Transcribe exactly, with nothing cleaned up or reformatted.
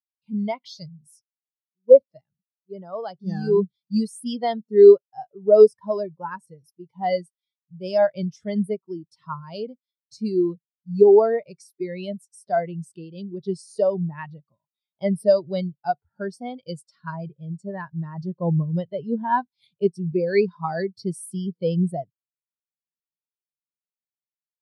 connections with them. You know, like yeah. you you see them through uh, rose-colored glasses because they are intrinsically tied to your experience starting skating, which is so magical. And so when a person is tied into that magical moment that you have, it's very hard to see things that